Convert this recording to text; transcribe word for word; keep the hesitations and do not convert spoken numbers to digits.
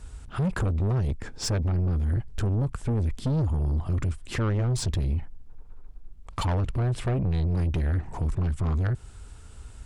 "I could like," said my mother, "to look through the keyhole out of curiosity." "Call it by its right name, my dear," quoth my father.